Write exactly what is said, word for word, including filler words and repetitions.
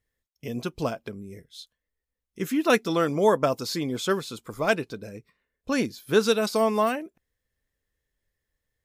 into platinum years. If you'd like to learn more about the senior services provided today, please visit us online